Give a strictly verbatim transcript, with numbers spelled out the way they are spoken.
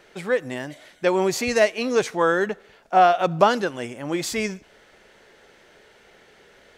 is written in, that when we see that English word uh, abundantly, and we see